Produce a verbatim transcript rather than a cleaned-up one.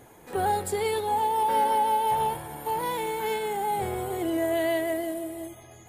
Partirai